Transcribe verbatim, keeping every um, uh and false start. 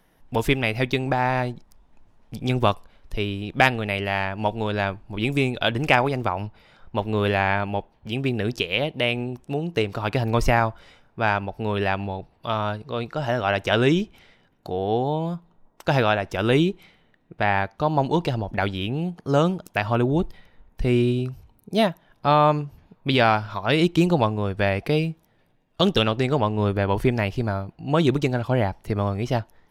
Bộ phim này theo chân ba nhân vật, thì ba người này là một người là một diễn viên ở đỉnh cao của danh vọng, một người là một diễn viên nữ trẻ đang muốn tìm cơ hội trở thành ngôi sao, và một người là một uh, có thể gọi là trợ lý của có thể gọi là trợ lý và có mong ước trở thành một đạo diễn lớn tại Hollywood. Thì nha, yeah, um, bây giờ hỏi ý kiến của mọi người về cái ấn tượng đầu tiên của mọi người về bộ phim này khi mà mới vừa bước chân ra khỏi rạp, thì mọi người nghĩ sao?